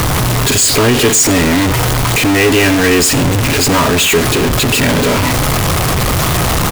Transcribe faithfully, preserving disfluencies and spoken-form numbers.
Despite its name, Canadian racing is not restricted to Canada.